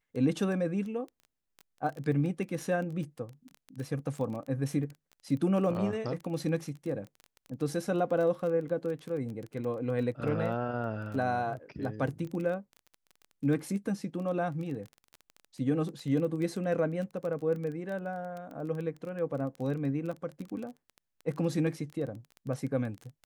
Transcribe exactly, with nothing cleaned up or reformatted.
el hecho de medirlo ah, permite que sean vistos de cierta forma. Es decir, si tú no lo mides, Ajá. es como si no existiera. Entonces esa es la paradoja del gato de Schrödinger, que lo- los electrones, Ah, la- las ok. partículas, no existen si tú no las mides. Si yo no, si yo no tuviese una herramienta para poder medir a, la- a los electrones o para poder medir las partículas, es como si no existieran, básicamente.